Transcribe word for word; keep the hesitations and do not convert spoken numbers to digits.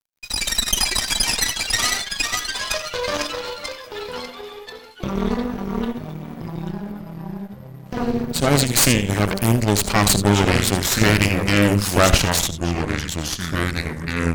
So as you can see, you have endless possibilities of creating new fresh possibilities of creating new